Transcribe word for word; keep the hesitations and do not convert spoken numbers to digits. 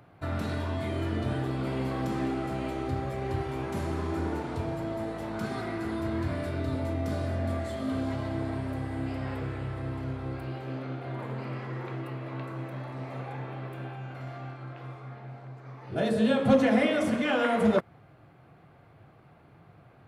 Ladies and gentlemen, put your hands together for the